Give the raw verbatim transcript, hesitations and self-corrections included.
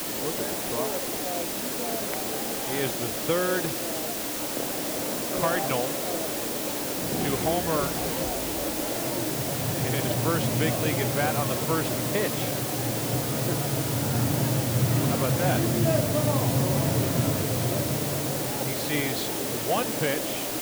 He is the third Cardinal to homer in his first big league at bat on the first pitch. How about that? He sees one pitch